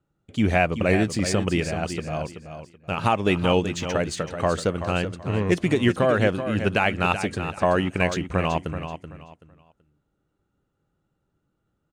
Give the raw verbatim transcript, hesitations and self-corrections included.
you have it, but I did see somebody had asked about uh, how do they know that you tried to start the car seven times? Mm-hmm. It's because your car has the diagnostics in the car. You can actually print off and